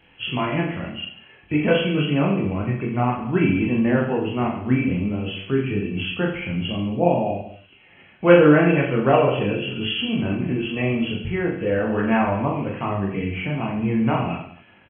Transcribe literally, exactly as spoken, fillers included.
my entrance, because he was the only one who could not read and therefore was not reading those frigid inscriptions on the wall. Whether any of the relatives of the seamen whose names appeared there were now among the congregation, I knew not,